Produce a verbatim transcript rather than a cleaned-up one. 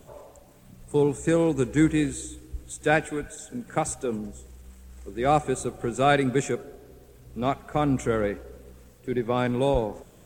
fulfill the duties, statutes, and customs of the office of presiding bishop, not contrary to divine law.